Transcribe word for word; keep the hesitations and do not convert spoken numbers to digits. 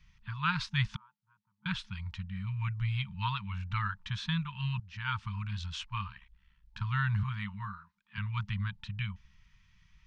At last they thought that the best thing to do would be, while it was dark, to send old Jaff out as a spy, to learn who they were and what they meant to do.